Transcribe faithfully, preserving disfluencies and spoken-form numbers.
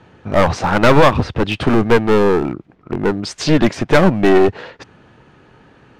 Alors ça n'a rien à voir, c'est pas du tout le même, euh, le même style, et cetera. Mais